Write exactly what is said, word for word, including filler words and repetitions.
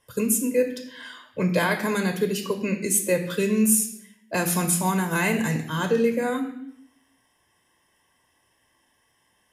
Prinzen gibt. Und da kann man natürlich gucken, ist der Prinz äh, von vornherein ein Adeliger?